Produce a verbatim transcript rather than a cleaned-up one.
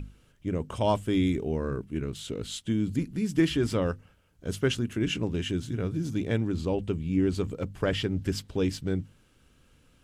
you know, coffee or, you know, stews. These dishes are, especially traditional dishes, you know, this is the end result of years of oppression, displacement.